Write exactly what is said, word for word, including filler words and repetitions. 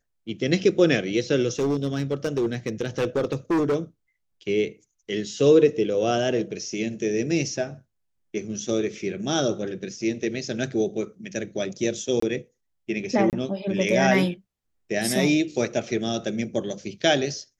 Y tenés que poner, y eso es lo segundo más importante, una vez que entraste al cuarto oscuro, que el sobre te lo va a dar el presidente de mesa, que es un sobre firmado por el presidente de mesa, no es que vos podés meter cualquier sobre, tiene que ser claro, uno legal, te dan, te dan sí. ahí, puede estar firmado también por los fiscales,